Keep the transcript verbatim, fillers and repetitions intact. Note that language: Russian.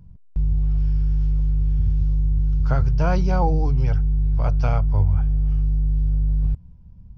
Когда я умер, Потапова.